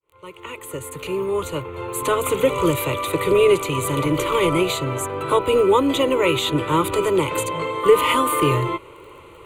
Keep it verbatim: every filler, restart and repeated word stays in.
Like access to clean water, starts a ripple effect for communities and entire nations, helping one generation after the next live healthier,